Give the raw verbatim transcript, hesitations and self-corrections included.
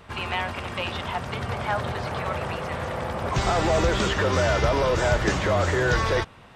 The American invasion have been withheld for security reasons. Avalon, this is Command. Unload half your chalk here and take...